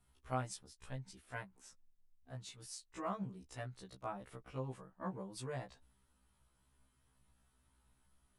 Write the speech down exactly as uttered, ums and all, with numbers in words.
The price was twenty francs, and she was strongly tempted to buy it for Clover or Rose Red.